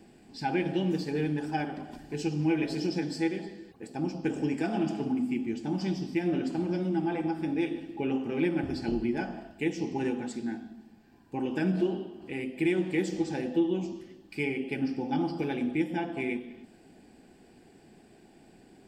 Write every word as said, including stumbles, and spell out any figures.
saber dónde se deben dejar esos muebles, esos enseres, estamos perjudicando a nuestro municipio, estamos ensuciándolo, estamos dando una mala imagen de él con los problemas de salubridad que eso puede ocasionar. Por lo tanto, eh, creo que es cosa de todos que, que nos pongamos con la limpieza, que